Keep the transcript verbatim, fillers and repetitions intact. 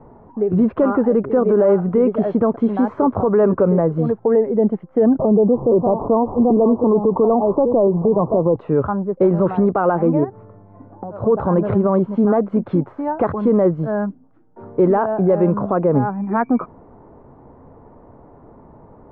vivent quelques électeurs de l'A F D qui s'identifient sans problème comme nazis. Et Dadurch n'avait pas de chance, il a mis son autocollant sept A F D dans sa voiture. Et ils ont fini par la rayer. Entre autres en écrivant ici Nazi Kids, quartier nazi. Et là, il y avait une croix gammée.